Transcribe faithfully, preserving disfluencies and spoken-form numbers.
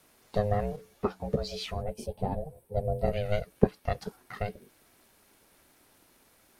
De même, par composition lexicale, des mots dérivés peuvent être créés.